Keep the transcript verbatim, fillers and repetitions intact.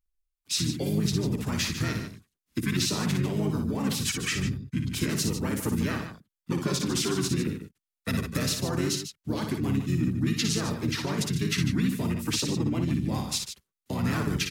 So you always know the price you pay. If you decide you no longer want a subscription, you can cancel it right from the app. No customer service needed. And the best part is, Rocket Money even reaches out and tries to get you refunded for some of the money you lost. On average,